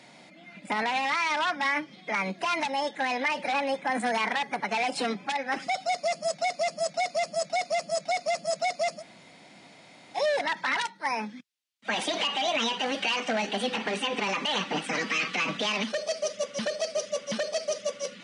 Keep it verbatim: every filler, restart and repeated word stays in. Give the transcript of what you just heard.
Solo que vaya bomba, planchándome ahí con el maestro y con su garrote para que le eche un polvo. ¡Y va para pues! Pues sí, Caterina, ya te voy a traer tu vueltecita por el centro de Las Vegas, pues solo para plantearme.